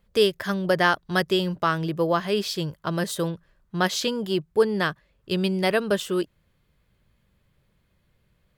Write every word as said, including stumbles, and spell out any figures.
ꯇꯦ ꯈꯪꯕꯗ ꯃꯇꯦꯡ ꯄꯥꯡꯂꯤꯕ ꯋꯥꯍꯩꯁꯤꯡ ꯑꯃꯁꯨꯡ ꯃꯁꯤꯡꯒꯤ ꯄꯨꯟꯅ ꯏꯃꯤꯟꯅꯔꯝꯕꯁꯨ